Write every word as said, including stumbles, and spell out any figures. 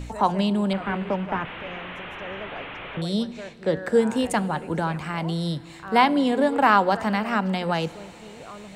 ของเมนูในความทรงจำนี้เกิดขึ้นที่จังหวัดอุดรธานีและมีเรื่องราววัฒนธรรมในวัย